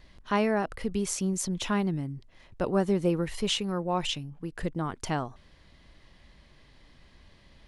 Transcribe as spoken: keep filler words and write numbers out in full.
Higher up could be seen some Chinamen, but whether they were fishing or washing, we could not tell.